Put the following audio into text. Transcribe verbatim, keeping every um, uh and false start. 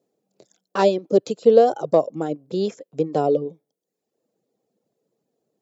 I Am particular about My Beef Vindaloo